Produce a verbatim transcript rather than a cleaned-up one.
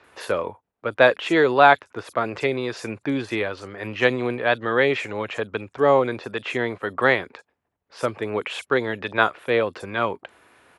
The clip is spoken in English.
So, but that cheer lacked the spontaneous enthusiasm and genuine admiration which had been thrown into the cheering for Grant, something which Springer did not fail to note.